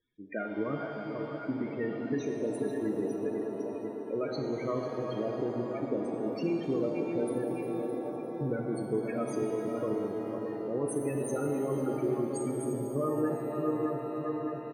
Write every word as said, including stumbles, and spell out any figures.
Nicaragua he became official president three days later. Elections were held in July twenty fourteen to elect a president, members of both houses of parliament. And once again, Zanu won the majority of seats in parliament.